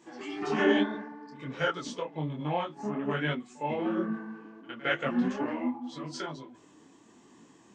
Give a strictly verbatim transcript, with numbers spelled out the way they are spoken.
E ten, you can have it stop on the ninth on your way down the fold and back up to twelve. So it sounds like